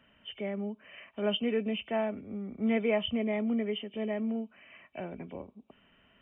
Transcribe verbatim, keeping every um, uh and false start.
těžkému, vlastně do dneška nevyjasněnému, nevyšetlenému, nebo